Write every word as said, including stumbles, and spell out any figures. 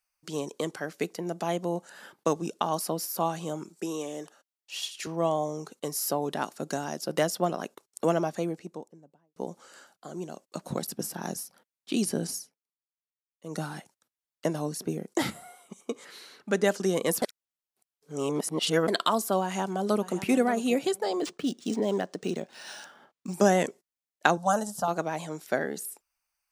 being imperfect in the Bible, but we also saw him being strong and sold out for God. So that's one of like one of my favorite people in the Bible. Um, you know, of course, besides Jesus and God and the Holy Spirit, but definitely an inspiration. And also, I have my little computer right here. His name is Pete. He's named after Peter. But I wanted to talk about him first